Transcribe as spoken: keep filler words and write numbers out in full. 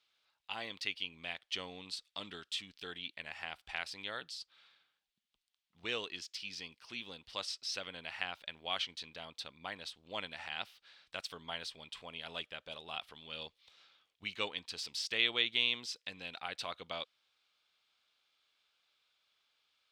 I am taking Mac Jones under two thirty and a half passing yards. Will is teasing Cleveland plus seven and a half and Washington down to minus one and a half. That's for minus one twenty. I like that bet a lot from Will. We go into some stay away games, and then I talk about